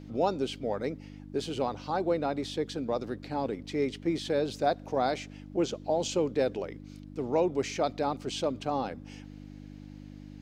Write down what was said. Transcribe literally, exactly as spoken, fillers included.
one this morning. This is on Highway ninety-six in Rutherford County. T H P says that crash was also deadly. The road was shut down for some time.